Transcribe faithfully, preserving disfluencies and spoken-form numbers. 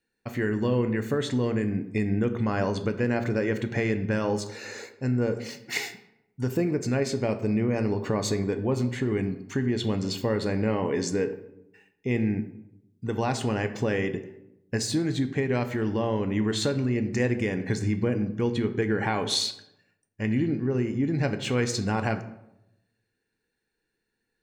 off your loan, your first loan in, in Nook miles, but then after that you have to pay in bells. And the the thing that's nice about the new Animal Crossing that wasn't true in previous ones, as far as I know, is that in the last one I played, as soon as you paid off your loan, you were suddenly in debt again because he went and built you a bigger house. And you didn't really, you didn't have a choice to not have